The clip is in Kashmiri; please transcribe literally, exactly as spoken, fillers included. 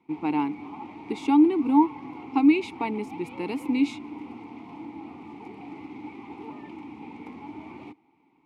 پران تہٕ شۄنٛگنہٕ برٛونٛہہ ہمیشہِ پنٛنِس بسترس نِش